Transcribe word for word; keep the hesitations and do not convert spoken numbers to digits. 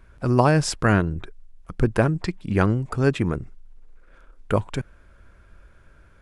Elias Brand, a pedantic young clergyman. Doctor